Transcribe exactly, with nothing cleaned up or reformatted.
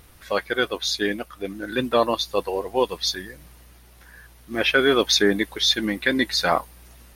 Fakir iḍebsiyen iqedmen Linda Ronstadt ɣer Buḍebsiyen, maca d iḍebsiyen ikussimen kan i yesɛa.